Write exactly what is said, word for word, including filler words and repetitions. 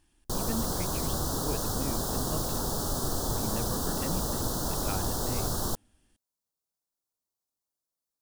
Even the creatures of the wood knew and loved him, for he never hurt anything that God had made.